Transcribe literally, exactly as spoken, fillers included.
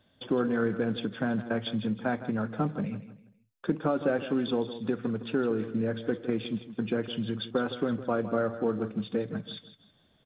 extraordinary events or transactions impacting our company could cause actual results to differ materially from the expectations and projections expressed or implied by our forward-looking statements.